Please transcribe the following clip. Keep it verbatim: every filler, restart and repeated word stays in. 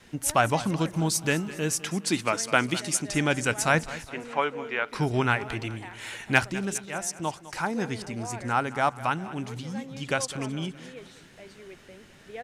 Zwei-Wochen-Rhythmus, denn es tut sich was beim wichtigsten Thema dieser Zeit, den Folgen der Corona-Epidemie. Nachdem es erst noch keine richtigen Signale gab, wann und wie die Gastronomie